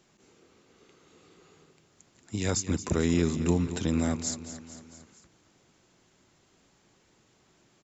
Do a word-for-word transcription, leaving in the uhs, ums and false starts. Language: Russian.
Ясный проезд, дом тринадцать.